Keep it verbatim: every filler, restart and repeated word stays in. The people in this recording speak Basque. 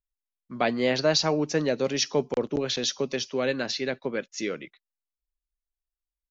Baina ez da ezagutzen jatorrizko portugesezko testuaren hasierako bertsiorik.